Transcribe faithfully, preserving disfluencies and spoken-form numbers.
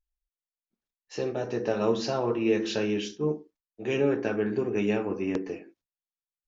Zenbat eta gauza horiek saihestu, gero eta beldur gehiago diete.